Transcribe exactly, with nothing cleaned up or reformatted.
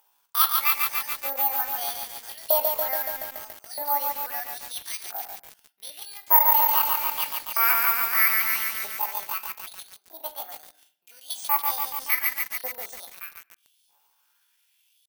বিভিন্ন ধরনের